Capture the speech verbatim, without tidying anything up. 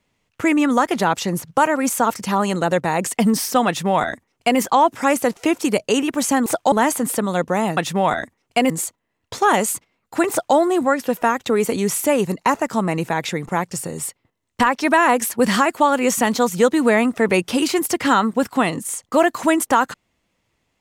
premium luggage options, buttery soft Italian leather bags, and so much more. And is all priced at fifty to eighty percent less than similar brands. Much more. And it's plus, Quince only works with factories that use safe and ethical manufacturing practices. Pack your bags with high-quality essentials you'll be wearing for vacations to come with Quince. Go to quince dot com.